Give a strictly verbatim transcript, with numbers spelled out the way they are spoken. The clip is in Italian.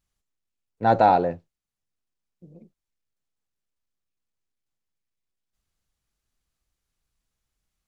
Natale.